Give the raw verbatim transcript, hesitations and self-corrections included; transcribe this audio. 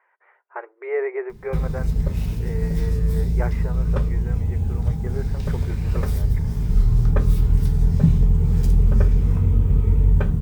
Hani bir yere gelip görmeden ee, yaşlanırsam, yüzlemeyecek duruma gelirsem çok üzülürüm yani.